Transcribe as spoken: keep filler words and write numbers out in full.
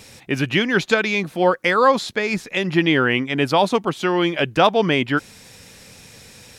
is a junior studying for aerospace engineering and is also pursuing a double major